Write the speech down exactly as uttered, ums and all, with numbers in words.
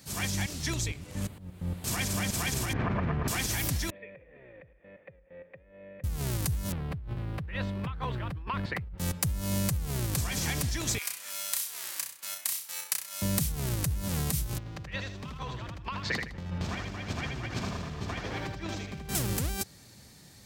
Fresh and juicy. Fresh, fresh, fresh, fresh, fresh and juicy. This Mako's got moxie. Fresh and juicy. This Mako's got moxie.